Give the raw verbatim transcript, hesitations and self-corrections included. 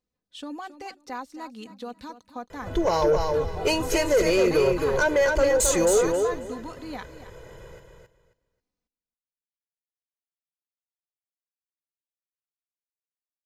Somante chas lagi jotat khotan. Atual, em fevereiro, a Meta anunciou.